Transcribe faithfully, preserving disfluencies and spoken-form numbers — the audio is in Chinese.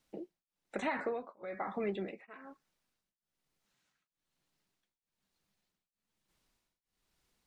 不太合我口味吧，后面就没看了。